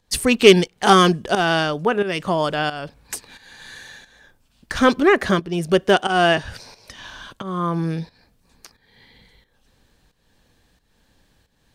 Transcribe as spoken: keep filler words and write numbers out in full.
freaking um uh what are they called uh com- not companies but the uh um